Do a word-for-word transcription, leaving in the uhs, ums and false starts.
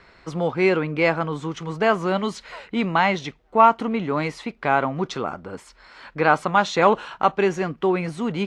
morreram em guerra nos últimos dez anos e mais de quatro milhões ficaram mutiladas. Graça Machel apresentou em Zurique